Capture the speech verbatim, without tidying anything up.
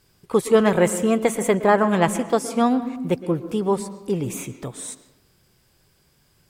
Discusiones recientes se centraron en la situación de cultivos ilícitos.